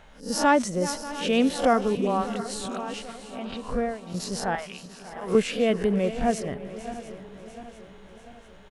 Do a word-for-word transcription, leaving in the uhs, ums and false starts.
Besides this, James Starr belonged to the Scotch Antiquarian Society, of which he had been made president.